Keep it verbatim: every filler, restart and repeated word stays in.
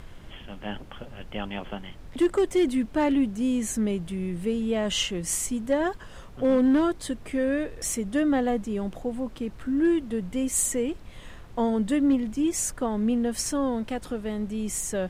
ces vingt dernières années. Du côté du paludisme et du V I H sida, on note que ces deux maladies ont provoqué plus de décès en deux mille dix qu'en mille neuf cent quatre-vingt-dix.